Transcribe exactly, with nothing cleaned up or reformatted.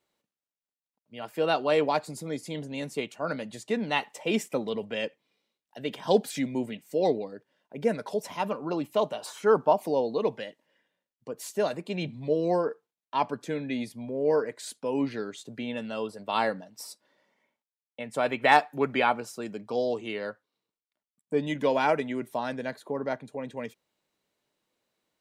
You know, I feel that way watching some of these teams in the N C double A tournament. Just getting that taste a little bit, I think, helps you moving forward. Again, the Colts haven't really felt that. Sure, Buffalo a little bit. But still, I think you need more opportunities, more exposures to being in those environments. And so I think that would be obviously the goal here. Then you'd go out and you would find the next quarterback in twenty twenty-three.